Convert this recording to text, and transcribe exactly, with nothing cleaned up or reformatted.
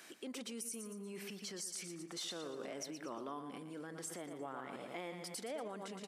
introducing new features to the show as we go along, and you'll understand why. And today I want to